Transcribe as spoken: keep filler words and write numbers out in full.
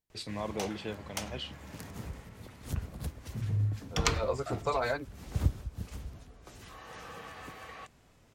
بس النهارده يقول لي شايفه كان وحش. آه، قصدك في الطلعه يعني.